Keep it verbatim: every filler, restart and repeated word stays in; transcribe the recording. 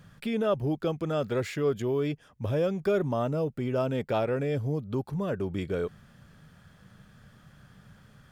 ટર્કીના ભૂકંપના દૃશ્યો જોઈ ભયંકર માનવ પીડાને કારણે હું દુઃખમાં ડૂબી ગયો.